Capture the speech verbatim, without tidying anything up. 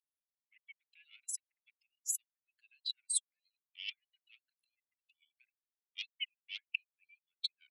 அரச குடும்பத்தின் சமூக கலாச்சார சூழலில் ஆழ்ந்த தாக்கத்தை ஏற்படுத்திய இவர் மக்களின் வாழ்க்கை முறையை மாற்றினார்.